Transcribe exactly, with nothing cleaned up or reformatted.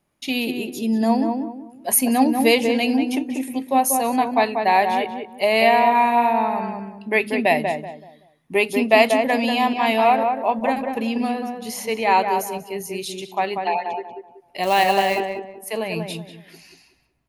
e, e não, assim, não, assim, não vejo nenhum, nenhum tipo de flutuação na qualidade, qualidade é a Breaking Bad. Bad. Breaking Bad, para mim, é a maior obra-prima de seriado assim, que existe, de qualidade. Ela, ela é excelente.